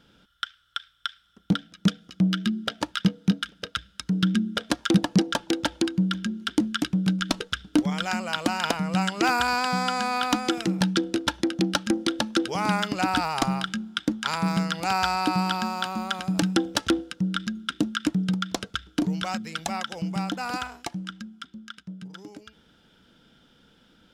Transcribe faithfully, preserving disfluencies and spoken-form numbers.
Wang la la lang la, wang la ang la, rumba timba kong bata.